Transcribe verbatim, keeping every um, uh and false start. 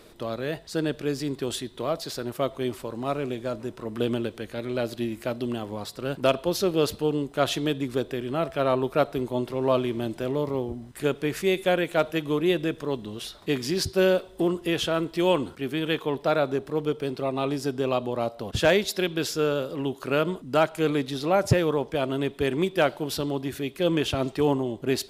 să ne prezinte o situație, să ne facă o informare legată de problemele pe care le-ați ridicat dumneavoastră, dar pot să vă spun, ca și medic veterinar care a lucrat în controlul alimentelor, că pe fiecare categorie de produs există un eșantion privind recoltarea de probe pentru analize de laborator. Și aici trebuie să lucrăm. Dacă legislația europeană ne permite acum să modificăm eșantionul respectiv,